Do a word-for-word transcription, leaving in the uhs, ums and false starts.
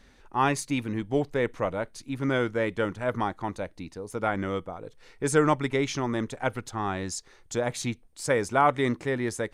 I, Stephen, who bought their product, even though they don't have my contact details, that I know about it, is there an obligation on them to advertise, to actually say as loudly and clearly as they